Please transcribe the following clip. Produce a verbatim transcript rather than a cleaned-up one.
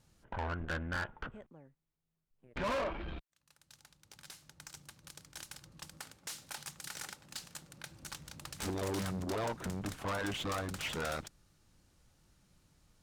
On the nut. Hitler. Hitler. Hello and welcome to Fireside Chat.